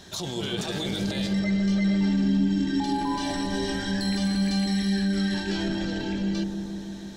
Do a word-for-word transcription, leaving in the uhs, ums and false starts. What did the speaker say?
커브를 타고 있는데